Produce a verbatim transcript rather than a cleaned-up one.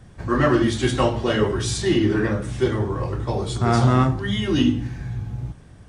Remember, these just don't play over C, they're going to fit over other colors. So this uh-huh. really